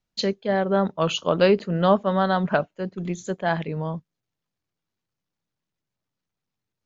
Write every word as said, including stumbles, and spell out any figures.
چک کردم آشغالای تو ناف منم رفته تو لیست تحریما.